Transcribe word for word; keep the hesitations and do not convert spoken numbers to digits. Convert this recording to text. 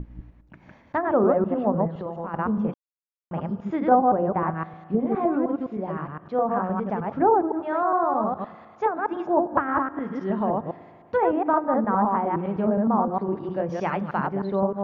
当有人听我们说话，并且每一次都会回答原来如此啊，就好像就讲来 Pro 牛，这样经过八次之后，对方的脑海里面就会冒出一个想法，就是说